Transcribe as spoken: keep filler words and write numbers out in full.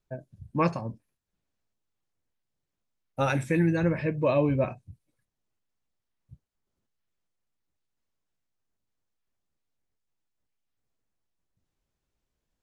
مطعم. اه الفيلم ده انا بحبه قوي بقى.